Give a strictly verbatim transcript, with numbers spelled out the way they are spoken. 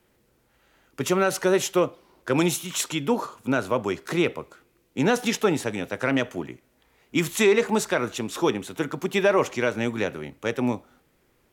Причем надо сказать, что коммунистический дух в нас в обоих крепок. И нас ничто не согнет, окромя пули. И в целях мы с Карлычем сходимся, только пути дорожки разные углядываем. Поэтому